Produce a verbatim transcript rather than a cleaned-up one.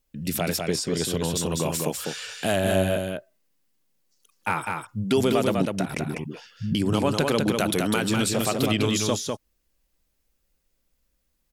di fare, di fare spesso, spesso perché sono, sono, sono goffo, goffo. Eh, A, ah, dove, dove vado a buttarlo? B, una, una volta, volta che l'ho buttato, buttato immagino sia fatto di non so